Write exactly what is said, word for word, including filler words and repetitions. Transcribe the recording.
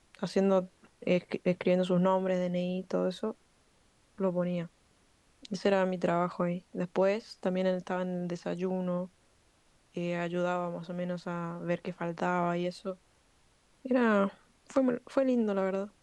haciendo, escri- escribiendo sus nombres, D N I, todo eso, lo ponía. Ese era mi trabajo ahí. Después también estaba en el desayuno, eh, ayudaba más o menos a ver qué faltaba y eso. Era, fue, fue lindo, la verdad.